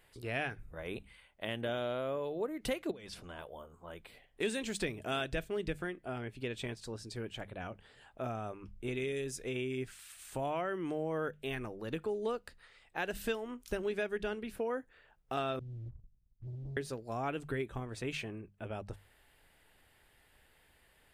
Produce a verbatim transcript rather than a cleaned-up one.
Yeah. Right? And uh, what are your takeaways from that one? Like, it was interesting. Uh, definitely different. Um, if you get a chance to listen to it, check it out. Um, it is a far more analytical look at a film than we've ever done before. Uh, there's a lot of great conversation about the